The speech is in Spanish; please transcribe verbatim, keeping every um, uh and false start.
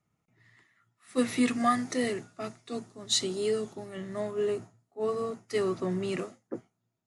Fue firmante del pacto conseguido con el noble godo Teodomiro.